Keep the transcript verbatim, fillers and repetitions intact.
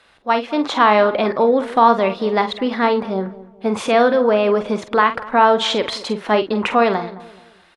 Wife and child and old father he left behind him, and sailed away with his black-prowed ships to fight in Troyland.